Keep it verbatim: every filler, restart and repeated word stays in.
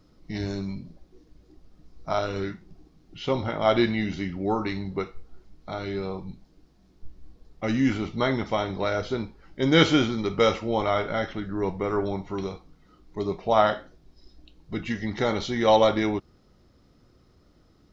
and I somehow, I didn't use these wording, but I um, I use this magnifying glass, and and this isn't the best one. I actually drew a better one for the for the plaque, but you can kind of see all I did was